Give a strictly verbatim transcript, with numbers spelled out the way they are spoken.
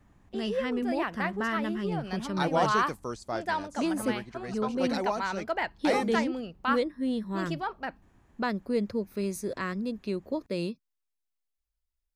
ngày hai mươi mốt tháng ba năm hai nghìn không trăm mười bảy. Biên dịch Hiếu Minh, hiệu đính Nguyễn Huy Hoàng. Bản quyền thuộc về dự án nghiên cứu quốc tế.